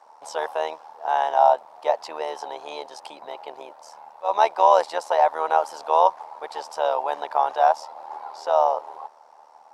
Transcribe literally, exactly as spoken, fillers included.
surfing and uh, get two waves in a heat and just keep making heats. Well, my goal is just like everyone else's goal, which is to win the contest. So